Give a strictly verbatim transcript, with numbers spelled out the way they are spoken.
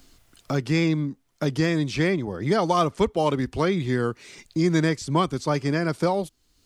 a game again in January. You got a lot of football to be played here in the next month. It's like an N F L